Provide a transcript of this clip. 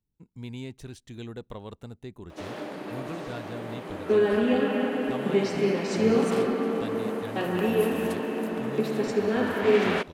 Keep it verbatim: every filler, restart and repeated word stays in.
മിനിയേച്ചറിസ്റ്റുകളുടെ പ്രവർത്തനത്തെക്കുറിച്ച് മുഗൾ രാജാവിനെ പരിചയപ്പെടുത്തി തന്റെ